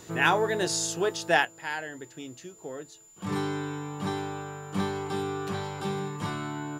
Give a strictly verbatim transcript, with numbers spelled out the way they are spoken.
Now we're going to switch that pattern between two chords.